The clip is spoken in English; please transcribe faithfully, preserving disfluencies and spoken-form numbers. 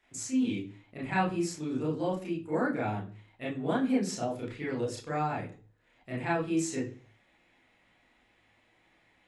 sea, and how he slew the lofty Gorgon, and won himself a peerless bride, and how he said,